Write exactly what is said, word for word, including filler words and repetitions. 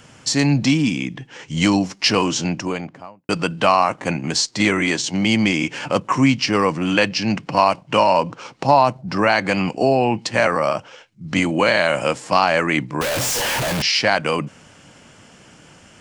Indeed, you've chosen to encounter the dark and mysterious Mimi, a creature of legend, part dog, part dragon, all terror. Beware her fiery breath and shadowed